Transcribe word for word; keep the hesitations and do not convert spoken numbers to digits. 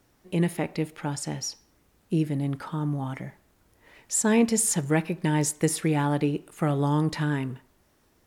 ineffective process, even in calm water. Scientists have recognized this reality for a long time.